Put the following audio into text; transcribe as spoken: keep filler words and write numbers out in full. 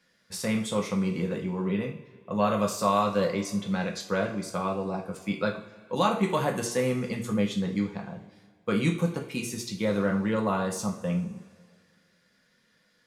the same social media that you were reading. A lot of us saw the asymptomatic spread. We saw the lack of feet. Like a lot of people had the same information that you had, but you put the pieces together and realized something